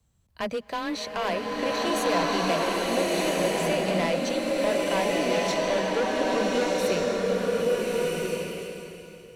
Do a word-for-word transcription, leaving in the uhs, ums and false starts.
अधिकांश आय कृषि से आती है, मुख्य रूप से इलायची और काली मिर्च और दुग्ध उद्योग से।